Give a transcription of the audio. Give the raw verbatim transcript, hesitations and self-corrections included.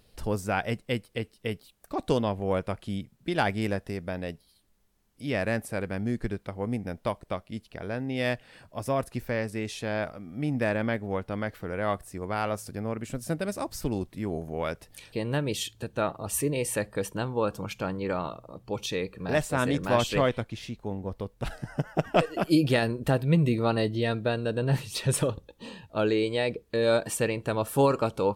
hozzá. Egy, egy, egy, egy katona volt, aki világ életében egy ilyen rendszerben működött, ahol minden tak-tak így kell lennie, az arckifejezése, mindenre megvolt a megfelelő reakció, válasz, hogy a Norbi is mondta, szerintem ez abszolút jó volt. Én nem is, tehát a, a színészek közt nem volt most annyira pocsék, mert leszámítva a csajt, aki sikongott ott. Igen, tehát mindig van egy ilyen benne, de nem is ez a, a lényeg. Szerintem a forgatók